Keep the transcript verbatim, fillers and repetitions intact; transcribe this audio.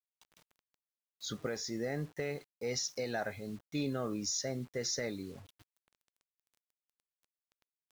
Su presidente es el argentino Vicente Celio.